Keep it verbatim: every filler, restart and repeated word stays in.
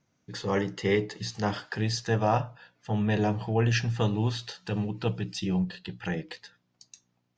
Sexualität ist nach Kristeva vom melancholischen Verlust der Mutterbeziehung geprägt.